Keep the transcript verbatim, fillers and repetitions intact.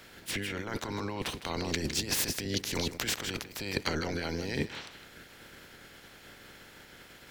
fut l'un comme l'autre parmi les dix S C P I qui ont le plus collecté l'an dernier.